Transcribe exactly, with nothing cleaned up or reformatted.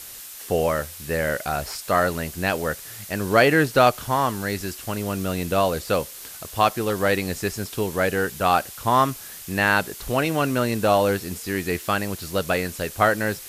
for their uh, Starlink network. And Writers dot com raises twenty-one million dollars. So a popular writing assistance tool, Writer dot com, nabbed twenty-one million dollars in Series A funding, which is led by Insight Partners.